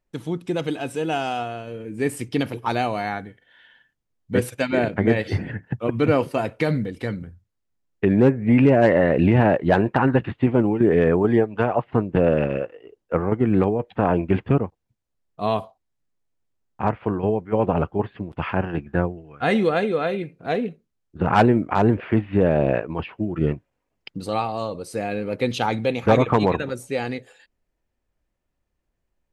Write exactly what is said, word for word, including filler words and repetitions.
تفوت كده في الاسئله زي السكينه في الحلاوه يعني. بس تمام الحاجات ماشي. ربنا يوفقك، كمل كمل. الناس دي ليها ليها يعني، انت عندك ستيفن ويل- ويليام ده اصلا، ده الراجل اللي هو بتاع انجلترا. اه عارفه اللي هو بيقعد على كرسي متحرك ده، وده ايوه ايوه ايوه ايوه. عالم عالم فيزياء مشهور يعني. بصراحه اه، بس يعني ما كانش عاجباني ده حاجه رقم فيه كده أربعة. بس يعني.